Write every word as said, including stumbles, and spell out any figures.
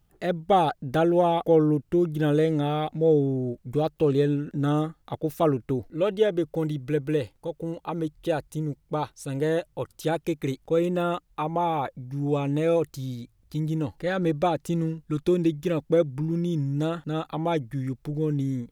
Eba dalua koluto jinalenga mou duatoliel na aku faluto. Lodie be kondi bleble kokun amekia tinukpa sange otia kekre koina ama juane oti kingino. Ke ameba tinu loto nde jina kwe bluni na na ama juyu pugoni